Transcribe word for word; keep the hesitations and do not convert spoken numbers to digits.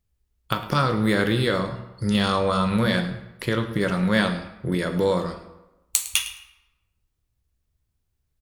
Apar wiye aryo nyau angwen kelo pyera angwen wiye aboro.